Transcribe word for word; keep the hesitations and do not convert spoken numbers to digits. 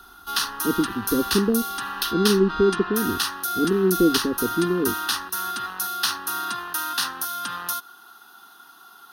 I think if he does come back, I'm going to lean towards the former. I'm going to lean towards the fact that he knows